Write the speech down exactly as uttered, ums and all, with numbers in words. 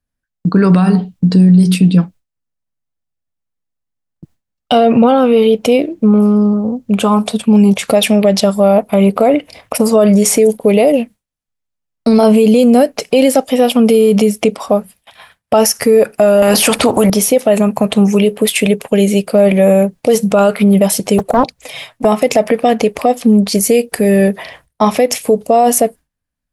global de l'étudiant? Euh, moi, la vérité, mon... durant toute mon éducation, on va dire, euh, à l'école, que ce soit au lycée ou au collège, on avait les notes et les appréciations des, des, des profs. Parce que, euh, surtout au lycée, par exemple, quand on voulait postuler pour les écoles euh, post-bac, université ou quoi, ben, en fait, la plupart des profs nous disaient que, en fait, faut pas,